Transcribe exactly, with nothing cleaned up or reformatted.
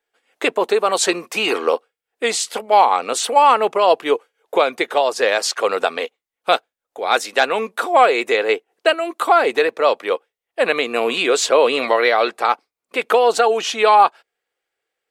che potevano sentirlo. E strano, strano proprio, quante cose escono da me. Ah, quasi da non credere, da non credere proprio. E nemmeno io so in realtà che cosa uscirà.